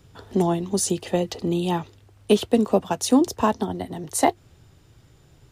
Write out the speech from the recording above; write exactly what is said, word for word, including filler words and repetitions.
neuen Musikwelt näher. Ich bin Kooperationspartnerin der N M Z